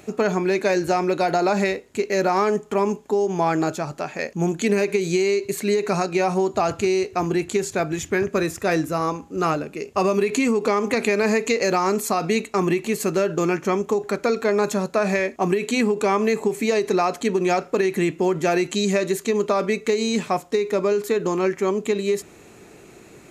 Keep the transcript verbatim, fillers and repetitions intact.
पर हमले का इल्ज़ाम लगा डाला है कि ईरान ट्रंप को मारना चाहता है। मुमकिन है कि ये इसलिए कहा गया हो ताकि अमरीकी एस्टेब्लिशमेंट पर इसका इल्ज़ाम ना लगे। अब अमरीकी हुकाम का कहना है कि ईरान साबिक अमरीकी सदर डोनाल्ड ट्रंप को कत्ल करना चाहता है। अमरीकी हुकाम ने खुफिया इतलात की बुनियाद पर एक रिपोर्ट जारी की है जिसके मुताबिक कई हफ्ते कबल से डोनाल्ड ट्रंप के लिए